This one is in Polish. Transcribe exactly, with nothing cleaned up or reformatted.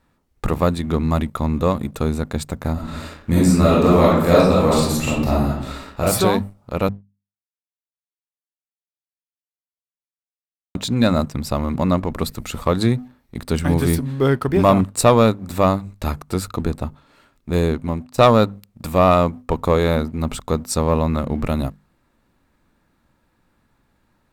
Prowadzi go Marie Kondo i to jest jakaś taka międzynarodowa gwiazda właśnie sprzątana. Raczej... Ra... Czy nie na tym samym. Ona po prostu przychodzi i ktoś A, mówi... To jest kobieta? Mam całe dwa... Tak, to jest kobieta. Y, mam całe dwa pokoje, na przykład zawalone ubrania.